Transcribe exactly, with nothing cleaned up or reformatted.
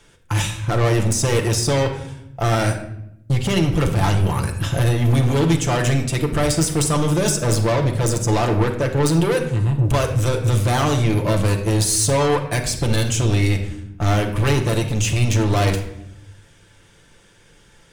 how do I even say it, is so, uh, you can't even put a value on it. Uh, we will be charging ticket prices for some of this as well because it's a lot of work that goes into it, mm-hmm. but the, the value of it is so exponentially uh, great that it can change your life